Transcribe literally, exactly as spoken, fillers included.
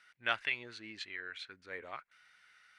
Nothing is easier, said Zadok.